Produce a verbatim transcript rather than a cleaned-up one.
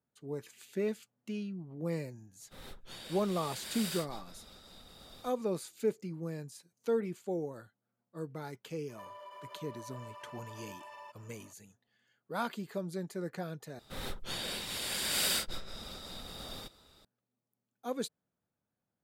with fifty wins, one loss, two draws. Of those fifty wins, thirty-four are by K O. The kid is only twenty-eight. Amazing. Rocky comes into the contest. Of his